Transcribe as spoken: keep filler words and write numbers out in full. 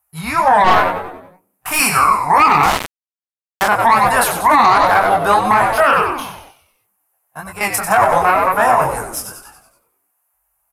You are Peter, rock, and upon this rock I will build my church, and the gates of hell will not prevail against it.